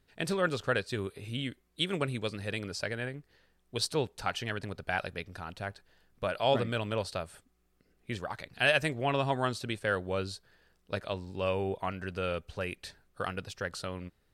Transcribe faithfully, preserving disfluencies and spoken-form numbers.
And to Lorenzo's credit, too, he even when he wasn't hitting in the second inning, was still touching everything with the bat, like making contact. But all right. the middle, middle stuff, he's rocking. I, I think one of the home runs, to be fair, was like a low under the plate or under the strike zone